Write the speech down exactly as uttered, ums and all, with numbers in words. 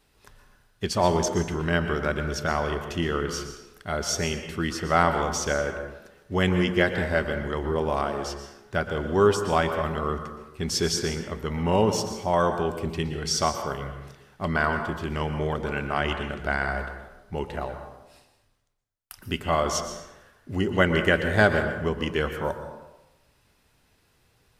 It's always good to remember that in this valley of tears, as Saint Teresa of Avila said, when we get to heaven, we'll realize that the worst life on earth, consisting of the most horrible continuous suffering, amounted to no more than a night in a bad motel. Because we, when we get to heaven, we'll be there for